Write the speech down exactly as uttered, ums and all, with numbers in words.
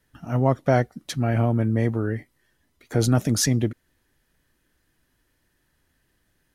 I walked back to my home in Maybury, because nothing seemed to be